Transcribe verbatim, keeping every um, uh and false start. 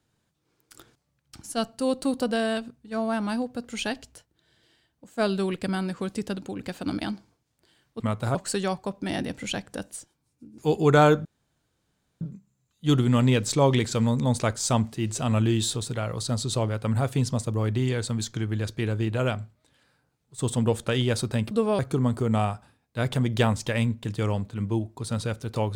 Så att då totade jag och Emma ihop ett projekt och följde olika människor och tittade på olika fenomen. Och det här... också Jakob med i det projektet. Och, och där gjorde vi några nedslag, liksom, någon, någon slags samtidsanalys och sådär. Och sen så sa vi att men här finns massa bra idéer som vi skulle vilja sprida vidare. Och så som det ofta är så tänker var... man kunna, det här kan vi ganska enkelt göra om till en bok. Och sen så efter ett tag